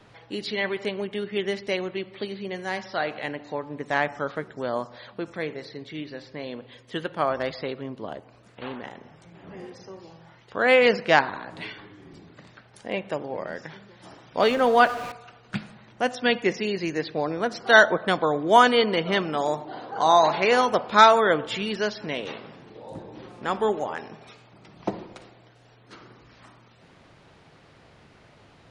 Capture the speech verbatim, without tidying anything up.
each and everything we do here this day would be pleasing in thy sight and according to thy perfect will. We pray this in Jesus' name, through the power of thy saving blood. Amen. Praise the Lord. Praise God. Thank the Lord. Well, you know what? Let's make this easy this morning. Let's start with number one in the hymnal. All hail the power of Jesus' name. Number one.